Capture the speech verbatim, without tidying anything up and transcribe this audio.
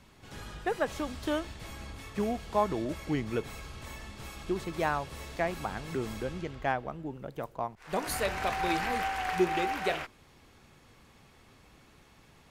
rất là sung sướng. Chúa có đủ quyền lực. Chúa sẽ giao cái bản đường đến danh ca quán quân đó cho con. Đón xem tập mười hai, đường đến danh